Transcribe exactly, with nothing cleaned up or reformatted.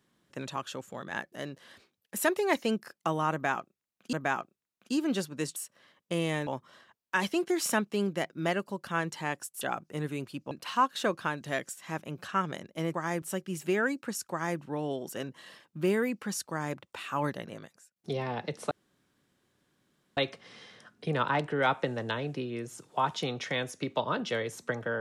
than a talk show format. And something I think a lot about, about even just with this, and I think there's something that medical contexts, job interviewing people, talk show contexts have in common. And it's like these very prescribed roles and very prescribed power dynamics. Yeah, it's like, like, you know, I grew up in the nineties watching trans people on Jerry Springer